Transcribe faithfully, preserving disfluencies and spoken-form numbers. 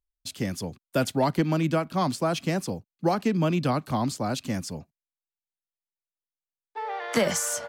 cancel. That's rocketmoney.com slash cancel. rocketmoney.com slash cancel. This